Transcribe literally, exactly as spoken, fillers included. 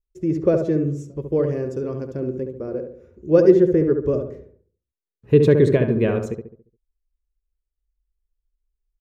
these questions beforehand so they don't have time to think about it. What is your favorite book? Hitchhiker's Guide to the Galaxy.